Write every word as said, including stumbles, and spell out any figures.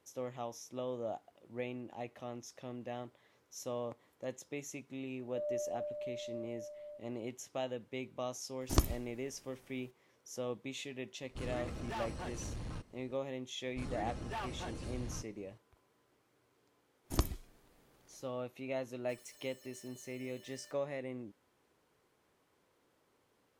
store how slow the rain icons come down. So that's basically what this application is, and it's by the Big Boss Source, and it is for free. So be sure to check it out if you like this. And we go ahead and show you the application in Cydia. So if you guys would like to get this in Cydia, just go ahead and